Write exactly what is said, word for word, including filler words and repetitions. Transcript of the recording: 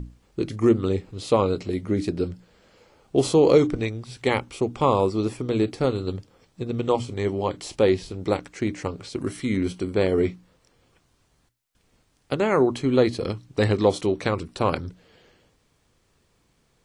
that grimly and silently greeted them, or saw openings, gaps, or paths with a familiar turn in them, in the monotony of white space and black tree trunks that refused to vary. An hour or two later, they had lost all count of time,